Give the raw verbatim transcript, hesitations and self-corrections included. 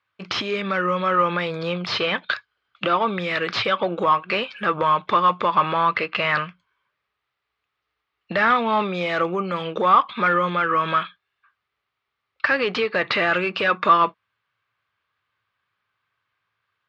Tye ma rom aroma i nyim cik dok omyero cik ogwokgi labongo apokapoka mo keken. Dano weng omyero gunong gwok marom aroma. Ka gitye ka terogi ki apoka